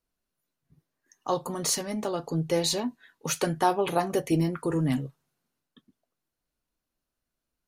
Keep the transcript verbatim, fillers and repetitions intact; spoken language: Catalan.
Al començament de la contesa ostentava el rang de tinent coronel.